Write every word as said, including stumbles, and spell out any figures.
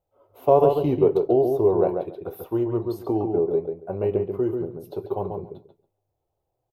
Father Hubert also erected a three-room school building and made improvements to the convent.